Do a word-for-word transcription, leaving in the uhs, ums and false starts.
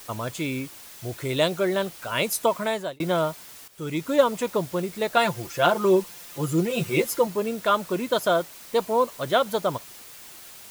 कामाची मुखेल्यांकडल्यान कांयच तोखणाय जाली ना, तरीकय आमचे कंपनींतले कांय हुशार लोक अजूनय हेच कंपनींत काम करीत आसात तें पळोवन अजाप जाता म्हाका.